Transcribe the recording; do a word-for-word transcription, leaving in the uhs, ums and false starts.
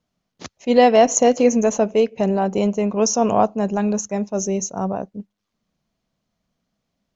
Viele Erwerbstätige sind deshalb Wegpendler, die in den größeren Orten entlang des Genfer Sees arbeiten.